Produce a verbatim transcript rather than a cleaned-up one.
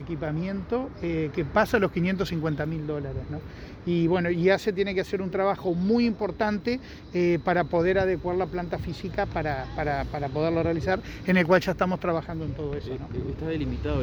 equipamiento eh, que pasa los quinientos cincuenta mil dólares, ¿no? Y bueno, I A C E tiene que hacer un trabajo muy importante eh, para poder adecuar la planta física para, para, para poderlo realizar, en el cual ya estamos trabajando en todo eso, ¿no? Está delimitado